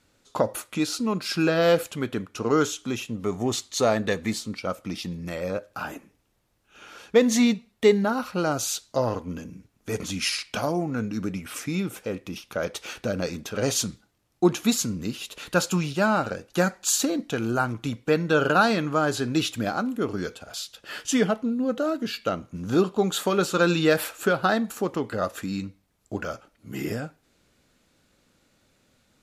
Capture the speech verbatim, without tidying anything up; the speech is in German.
Kopfkissen und schläft mit dem tröstlichen Bewusstsein der wissenschaftlichen Nähe ein. Wenn Sie den Nachlass ordnen, werden Sie staunen über die Vielfältigkeit deiner Interessen und wissen nicht, dass du Jahre, Jahrzehnte lang die Bände reihenweise nicht mehr angerührt hast. Sie hatten nur dagestanden, wirkungsvolles Relief für Heimfotografien oder mehr.